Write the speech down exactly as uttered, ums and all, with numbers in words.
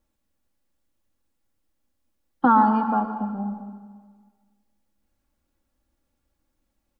हाँ ये बात तो है।